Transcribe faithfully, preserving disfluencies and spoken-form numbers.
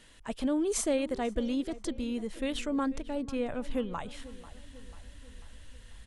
I can only say that I believe it to be the first romantic idea of her life.